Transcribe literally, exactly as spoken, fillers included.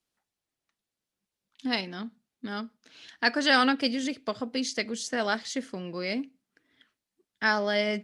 Hej, no. No. Akože ono, keď už ich pochopíš, tak už sa ľahšie funguje. Ale